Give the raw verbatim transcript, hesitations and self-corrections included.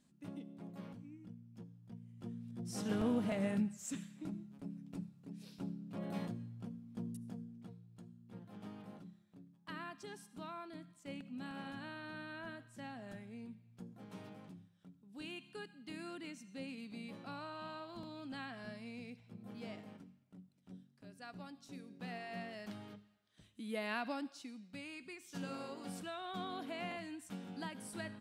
Slow hands. I just wanna take my time. We could do this, baby, all night. Yeah, 'cause I want you bad. Yeah, I want you, baby. Slow, slow hands like sweat.